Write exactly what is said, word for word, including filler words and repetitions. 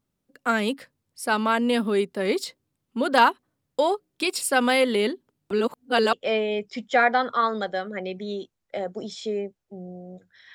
आँखि सामान्य होइत अछि मुदा o किछु समय लेल Çocuklardan almadım hani bir e, bu işi m,